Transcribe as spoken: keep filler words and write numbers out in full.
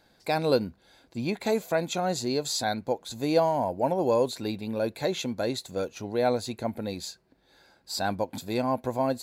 Scanlan, the U K franchisee of Sandbox V R, one of the world's leading location-based virtual reality companies. Sandbox V R provides